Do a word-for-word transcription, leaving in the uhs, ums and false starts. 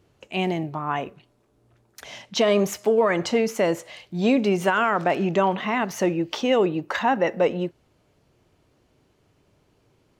and invite. James four and two says, you desire, but you don't have, so you kill, you covet, but you